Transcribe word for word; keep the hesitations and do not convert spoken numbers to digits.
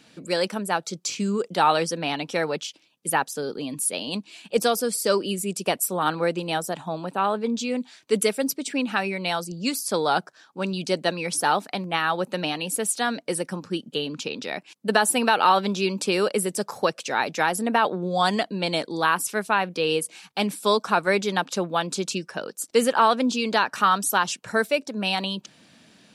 It really comes out to two dollars a manicure, which is absolutely insane. It's also so easy to get salon-worthy nails at home with Olive and June. The difference between how your nails used to look when you did them yourself and now with the Mani system is a complete game changer. The best thing about Olive and June too is it's a quick dry. Dries in about one minute, lasts for five days, and full coverage in up to one to two coats. Visit olive and june dot com slash perfect mani.